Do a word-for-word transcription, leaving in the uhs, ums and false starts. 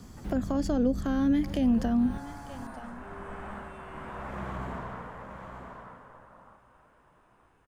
เปิดคอร์สสอนลูกค้าไหมเก่งจัง